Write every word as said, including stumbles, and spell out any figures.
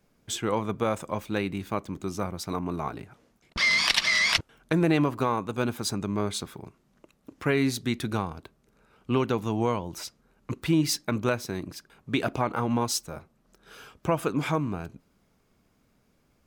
of the birth of Lady Fatima al-Zahra salamullah alayha. In the name of God, the Beneficent, the Merciful. Praise be to God, Lord of the worlds, and peace and blessings be upon our Master, Prophet Muhammad,